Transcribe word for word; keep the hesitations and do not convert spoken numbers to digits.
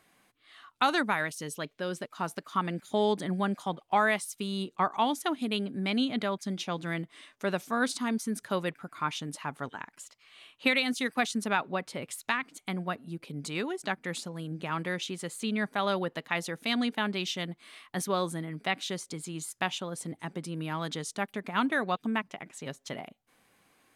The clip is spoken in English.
Other viruses, like those that cause the common cold and one called R S V, are also hitting many adults and children for the first time since COVID precautions have relaxed. Here to answer your questions about what to expect and what you can do is Doctor Celine Gounder. She's a senior fellow with the Kaiser Family Foundation, as well as an infectious disease specialist and epidemiologist. Doctor Gounder, welcome back to Axios Today.